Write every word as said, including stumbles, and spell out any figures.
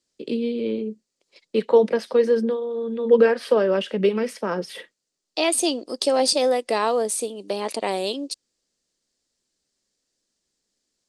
E e compra as coisas no num lugar só, eu acho que é bem mais fácil. É assim, o que eu achei legal, assim, bem atraente